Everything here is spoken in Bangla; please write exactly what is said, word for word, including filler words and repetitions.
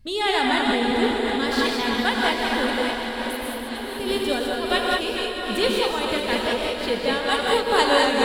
मी আর আমার বন্ধু মাসে একবার দেখা করতে তেলে জল খাবার খেয়ে যে সময়টা কাটে সেটা আমার খুব ভালো লাগে।